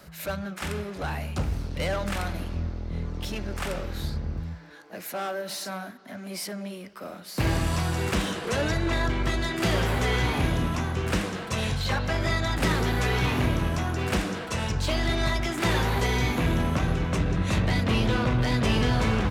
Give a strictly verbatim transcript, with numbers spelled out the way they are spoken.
from the blue light. Bail money, keep it close, like father, son, and mis amigos. Rolling up in a new thing, sharper than a diamond ring, chilling like it's nothing. Bandito, bandito.